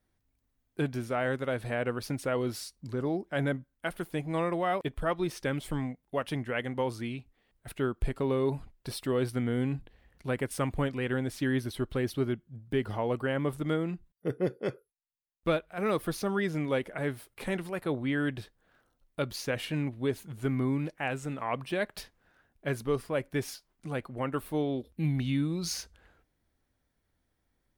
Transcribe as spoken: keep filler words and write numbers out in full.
a desire that I've had ever since I was little. And then after thinking on it a while, it probably stems from watching Dragon Ball Z. After Piccolo destroys the moon, like at some point later in the series, it's replaced with a big hologram of the moon. But I don't know, for some reason, like I've kind of like a weird obsession with the moon as an object, as both like this like wonderful muse